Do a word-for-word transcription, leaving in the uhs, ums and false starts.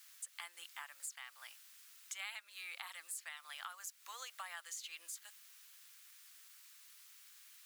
and the Addams Family. Damn you, Addams Family. I was bullied by other students for